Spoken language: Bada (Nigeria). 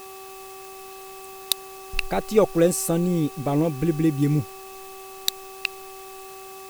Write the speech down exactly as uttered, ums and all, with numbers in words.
Kati ɔklɔ nsani ballon belebele biemu.